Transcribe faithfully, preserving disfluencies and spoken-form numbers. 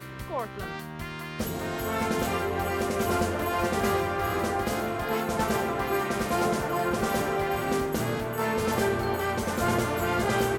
Scotland.